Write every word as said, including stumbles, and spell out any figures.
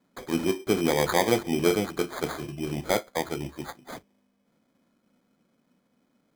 a projectes i a les obres millores d'accessibilitat als edificis.